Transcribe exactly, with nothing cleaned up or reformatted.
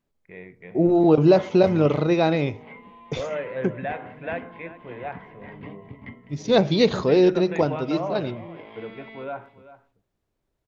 Que, que es Uh, el Black Flag lo regané. Ay, el Black Flag, qué juegazo, boludo. Encima es Yo viejo, sé, eh, yo debe no tener soy cuánto, diez jugando ahora, años. pero qué juegazo.